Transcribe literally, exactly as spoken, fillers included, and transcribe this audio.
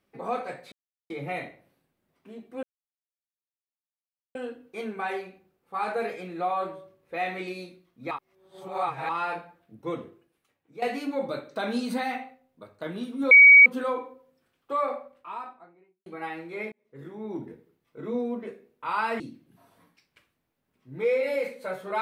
बहुत अच्छे हैं। People in my father in laws family या आर गुड। यदि वो बदतमीज है, बदतमीज भी सोच लो, तो आप अंग्रेजी बनाएंगे रूड। Root I. मेरे ससुराल